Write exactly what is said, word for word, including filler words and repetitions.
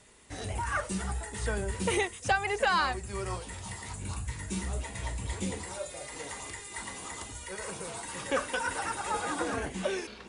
Show, Show me the time. We do it over.